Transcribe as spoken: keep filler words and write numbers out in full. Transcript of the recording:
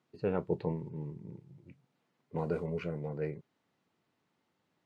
dieťaťa, potom mladého muža, mladej